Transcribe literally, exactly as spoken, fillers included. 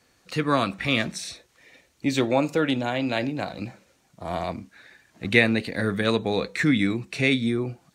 Tiburon pants. These are one thirty-nine ninety-nine. Um, again, they are available at Kuiu, K U